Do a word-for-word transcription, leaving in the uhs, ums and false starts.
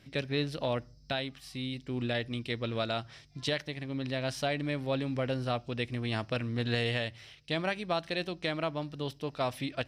Speaker grills और type C to lightning cable वाला Jack देखने को मिल जाएगा। साइड में वॉल्यूम बटन्स आपको देखने को यहाँ पर मिल रहे हैं। कैमरा की बात करें तो कैमरा बम्प दोस्तों काफ़ी